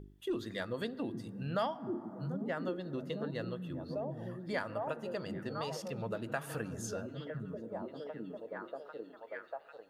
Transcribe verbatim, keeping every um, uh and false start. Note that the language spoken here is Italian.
Chiusi, li hanno venduti? No, non li hanno venduti e non li hanno chiusi. Li hanno praticamente messi in modalità freeze.